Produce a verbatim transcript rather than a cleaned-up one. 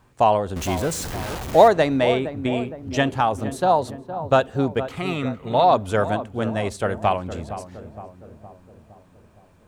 followers of Jesus, or they may be Gentiles themselves, but who became law observant when they started following Jesus.